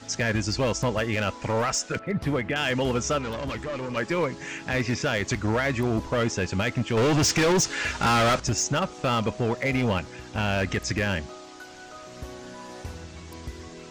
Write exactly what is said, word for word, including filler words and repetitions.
skaters as well. It's not like you're going to thrust them into a game all of a sudden, like, oh my god, what am I doing? As you say, it's a gradual process of making sure all the skills are up to snuff uh, before anyone uh, gets a game.